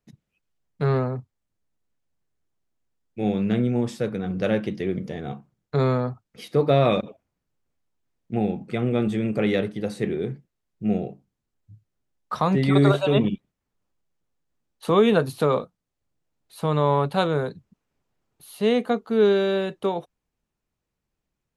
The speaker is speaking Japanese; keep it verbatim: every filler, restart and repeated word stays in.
うん、もう何もしたくない、だらけてるみたいなうん、人が、もうガンガン自分からやる気出せる、もう、っ環境とていうかじゃね？人に、そういうのってそう、その、多分、性格と